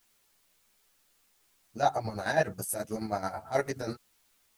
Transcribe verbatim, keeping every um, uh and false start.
لا، ما انا عارف، بس ساعة لما عارف انت